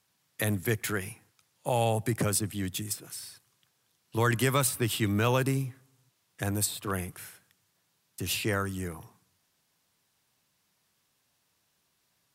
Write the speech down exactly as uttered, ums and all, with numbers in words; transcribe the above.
and victory, all because of you, Jesus. Lord, give us the humility and the strength to share you.